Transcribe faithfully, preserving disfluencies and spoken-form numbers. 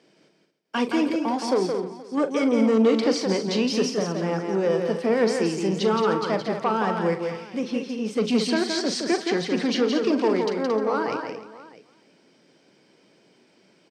I think also, well, in, in the New Testament, Jesus found that with the Pharisees in John chapter five, where he, he said, you search the Scriptures because you're looking for eternal life.